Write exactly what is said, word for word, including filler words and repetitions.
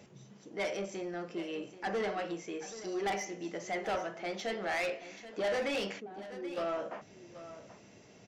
That is in, okay, other than what he says, he likes to be the center of attention, right? The other day in class, we were